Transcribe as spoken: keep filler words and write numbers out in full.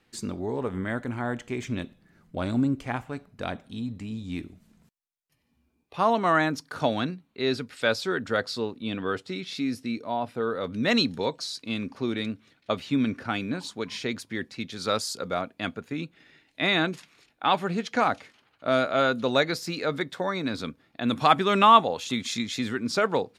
in the world of American higher education at wyoming catholic dot e d u. Paula Marantz-Cohen is a professor at Drexel University. She's the author of many books, including Of Human Kindness, What Shakespeare Teaches Us About Empathy, and Alfred Hitchcock, uh, uh, The Legacy of Victorianism, and the popular novel. She, she, she's written several